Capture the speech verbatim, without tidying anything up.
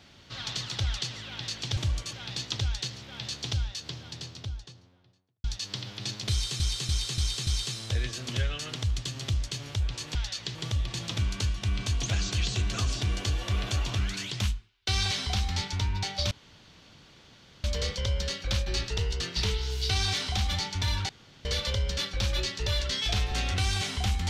Ladies and gentlemen, fasten your seatbelts.